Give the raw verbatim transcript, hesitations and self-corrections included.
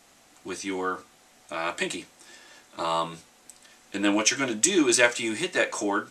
with your uh, pinky. Um, and then what you're going to do is after you hit that chord,